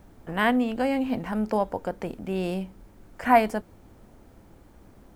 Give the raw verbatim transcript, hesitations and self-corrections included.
หน้านี้ก็ยังเห็นทำตัวปกติดีใครจะ